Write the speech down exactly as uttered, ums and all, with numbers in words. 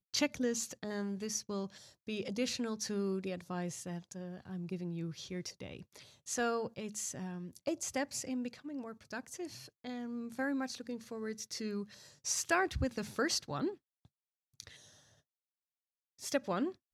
checklist, and this will be additional to the advice that uh, I'm giving you here today. So it's um, eight steps in becoming more productive, and I'm very much looking forward to start with the first one. Step one,